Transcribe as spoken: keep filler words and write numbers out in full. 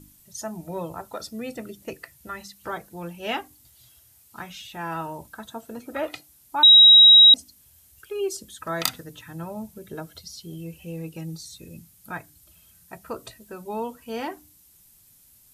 some wool. I've got some reasonably thick, nice bright wool here. I shall cut off a little bit. Please subscribe to the channel. We'd love to see you here again soon. Right, I put the wool here